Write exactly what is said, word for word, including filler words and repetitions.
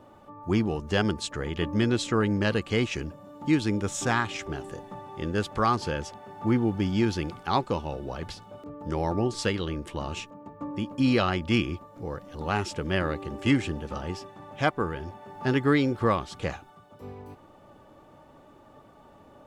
We will demonstrate administering medication using the S A S H method. In this process, we will be using alcohol wipes, normal saline flush, the E I D or elastomeric infusion device, heparin, and a green cross cap.